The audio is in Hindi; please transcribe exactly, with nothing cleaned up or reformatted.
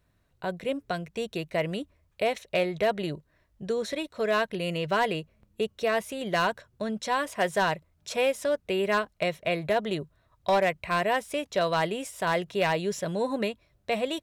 अग्रिम पंक्ति के कर्मी एफ़ एल डब्ल्यू, दूसरी खुराक लेने वाले इक्यासी लाख उनचास हजार छः सौ तेरह एफ़ एल डब्ल्यू और अठारह से चौवालीस साल के आयु समूह में पहली